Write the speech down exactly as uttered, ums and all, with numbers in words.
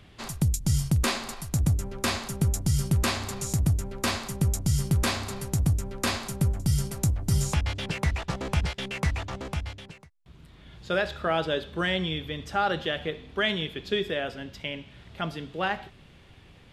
So that's Craso's brand new Ventata jacket, brand new for two thousand ten, comes in black